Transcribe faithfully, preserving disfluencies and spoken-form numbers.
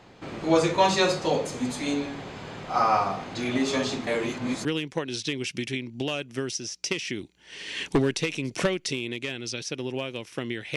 It was a conscious thought between uh, the relationship. It's really important to distinguish between blood versus tissue. When we're taking protein, again, as I said a little while ago, from your hair.